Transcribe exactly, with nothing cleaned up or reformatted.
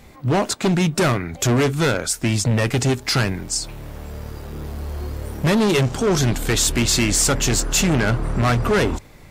What can be done to reverse these negative trends? Many important fish species such as tuna migrate.